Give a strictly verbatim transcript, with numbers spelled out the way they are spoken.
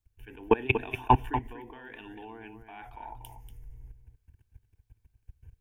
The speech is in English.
for the wedding of Humphrey Bogart and Lauren Bacall.